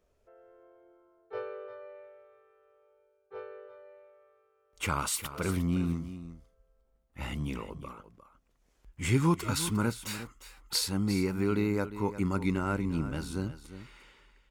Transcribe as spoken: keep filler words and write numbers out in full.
Část první. Hniloba. Život a smrt se mi jevily jako imaginární meze,